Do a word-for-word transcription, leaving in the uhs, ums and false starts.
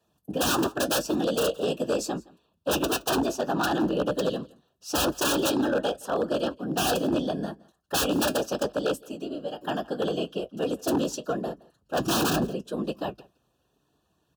ഗ്രാമപ്രദേശങ്ങളിലെ ഏകദേശം എഴുപത്തഞ്ച് ശതമാനം വീടുകളിലും ശൗചാലയങ്ങളുടെ സൗകര്യം ഉണ്ടായിരുന്നില്ലെന്ന് കഴിഞ്ഞ ദശകത്തിലെ സ്ഥിതിവിവര കണക്കുകളിലേക്ക് വെളിച്ചം വീശിക്കൊണ്ട് പ്രധാനമന്ത്രി ചൂണ്ടിക്കാട്ടി.